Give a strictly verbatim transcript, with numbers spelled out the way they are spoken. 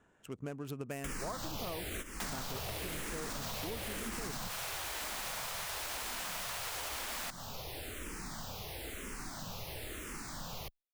with members of the band Larkin Poe, after upcoming show of George and Taylor.